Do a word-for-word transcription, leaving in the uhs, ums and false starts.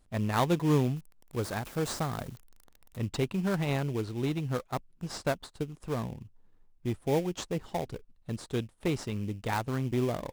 And now the groom was at her side, and taking her hand was leading her up the steps to the throne, before which they halted and stood facing the gathering below.